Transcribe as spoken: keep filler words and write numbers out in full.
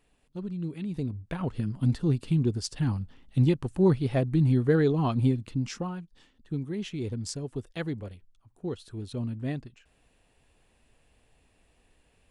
Nobody knew anything about him until he came to this town, and yet before he had been here very long he had contrived to ingratiate himself with everybody, of course to his own advantage.